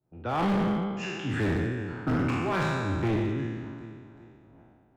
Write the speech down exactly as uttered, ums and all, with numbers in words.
Dans ce qui fait le troisième B